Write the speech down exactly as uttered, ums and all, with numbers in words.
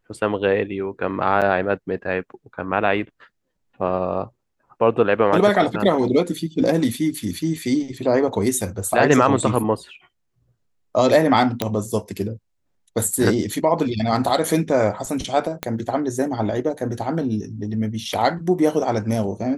حسام غالي، وكان معاه عماد متعب، وكان معاه لعيب. ف برضه اللعيبه معاه خلي كانت بالك على فكره، كلها. هو دلوقتي في في الاهلي في في في في في لعيبه كويسه بس الاهلي عايزه معاه منتخب توظيف. مصر. اه الاهلي معاه منتخب بالظبط كده. بس في بعض اللي يعني انت عارف، انت حسن شحاته كان بيتعامل ازاي مع اللعيبه؟ كان بيتعامل اللي ما بيش عاجبه بياخد على دماغه، فاهم